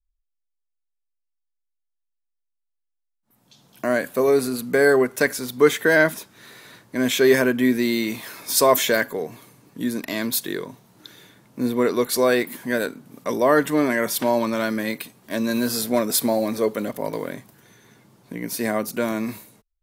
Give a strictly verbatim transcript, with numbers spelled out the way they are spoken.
Alright fellows, this is Bear with Texas Bushcraft. I'm going to show you how to do the soft shackle using Amsteel. This is what it looks like. I got a, a large one, I got a small one that I make, and then this is one of the small ones opened up all the way. So you can see how it's done.